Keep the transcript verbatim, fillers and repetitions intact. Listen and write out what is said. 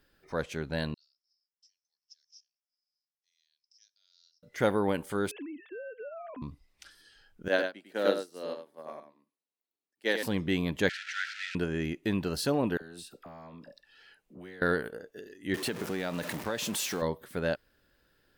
pressure then. Trevor went first. That because of um, gasoline being injected into the into the cylinders, um, where you're typically on the compression stroke for that.